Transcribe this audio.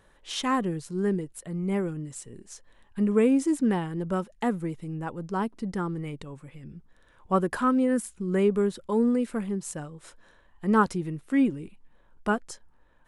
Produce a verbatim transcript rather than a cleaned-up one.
shatters limits and narrownesses, and raises man above everything that would like to dominate over him, while the communist labors only for himself, and not even freely, but